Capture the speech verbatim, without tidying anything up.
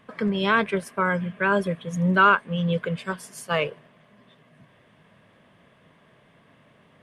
Clicking the address bar in the browser does not mean you can trust the site.